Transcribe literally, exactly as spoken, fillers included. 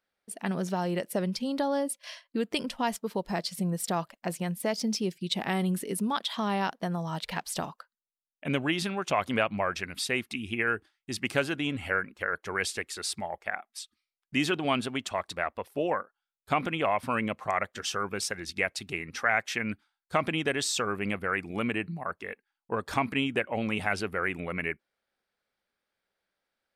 and it was valued at seventeen dollars, you would think twice before purchasing the stock, as the uncertainty of future earnings is much higher than the large cap stock. And the reason we're talking about margin of safety here is because of the inherent characteristics of small caps. These are the ones that we talked about before. Company offering a product or service that is yet to gain traction, company that is serving a very limited market, or a company that only has a very limited